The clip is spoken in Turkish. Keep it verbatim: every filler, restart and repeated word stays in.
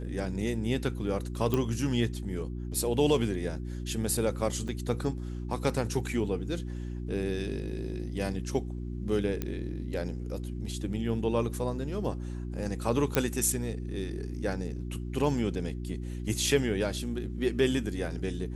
Yani niye niye takılıyor artık, kadro gücü mü yetmiyor? Mesela o da olabilir yani. Şimdi mesela karşıdaki takım hakikaten çok iyi olabilir. Ee, yani çok böyle e, yani işte milyon dolarlık falan deniyor ama yani kadro kalitesini e, yani tutturamıyor demek ki. Yetişemiyor. Yani şimdi be- bellidir yani belli.